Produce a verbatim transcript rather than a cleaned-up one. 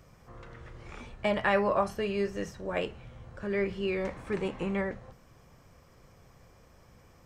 And I will also use this white color here for the inner